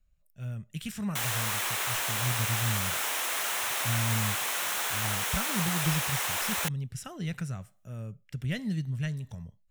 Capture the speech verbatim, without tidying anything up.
Е, який формат бажання, щоб трошки люди розуміли? Е, е, правило було дуже просте. Всі, хто мені писали, я казав, е, типу, я не відмовляю нікому.